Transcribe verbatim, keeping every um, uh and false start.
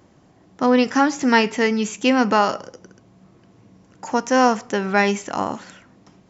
but when it comes to my turn you skim about quarter of the rice off